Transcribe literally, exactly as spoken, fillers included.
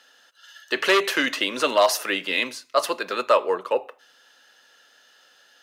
They played two teams and lost three games. That's what they did at that World Cup.